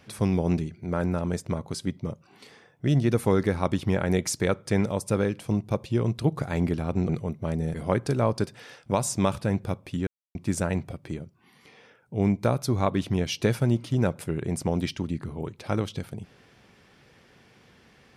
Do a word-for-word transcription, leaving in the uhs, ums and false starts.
von Mondi. Mein Name ist Markus Wittmer. Wie in jeder Folge habe ich mir eine Expertin aus der Welt von Papier und Druck eingeladen und meine heute lautet: Was macht ein Papier Designpapier? Und dazu habe ich mir Stefanie Kienapfel ins Mondi-Studio geholt. Hallo Stefanie.